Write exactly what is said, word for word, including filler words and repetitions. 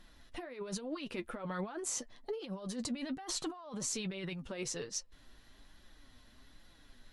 Perry was a week at Cromer once, and he holds it to be the best of all the sea-bathing places.